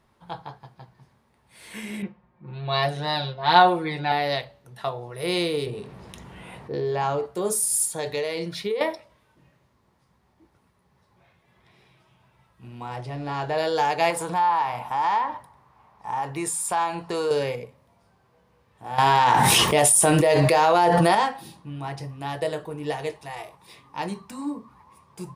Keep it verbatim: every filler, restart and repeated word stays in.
माझं नाव विनायक धवडे. लावतो सगळ्यांची माझ्या नादाला लागायचं नाही हा, आधीच सांगतोय. हा या समजा गावात ना माझ्या नादाला कोणी लागत नाही. आणि तू